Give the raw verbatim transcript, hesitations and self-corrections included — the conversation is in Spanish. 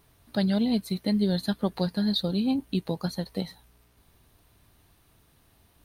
Españoles existen diversas propuestas de su origen y poca certeza.